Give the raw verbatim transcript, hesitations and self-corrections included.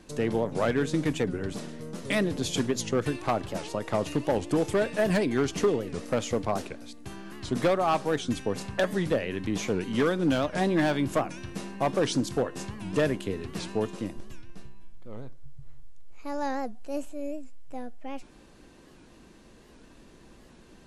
stable of writers and contributors, and it distributes terrific podcasts like College Football's Dual Threat and, hey, yours truly, the Press Row Podcast. So go to Operation Sports every day to be sure that you're in the know and you're having fun. Operation Sports, dedicated to sports gaming. Go ahead. Hello, this is the Press